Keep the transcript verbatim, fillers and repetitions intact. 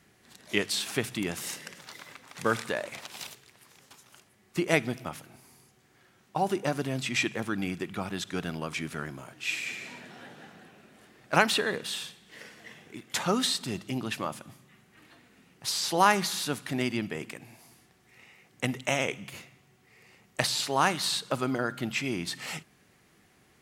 its fiftieth birthday. The Egg McMuffin. All the evidence you should ever need that God is good and loves you very much. And I'm serious. Toasted English muffin, a slice of Canadian bacon, an egg, a slice of American cheese.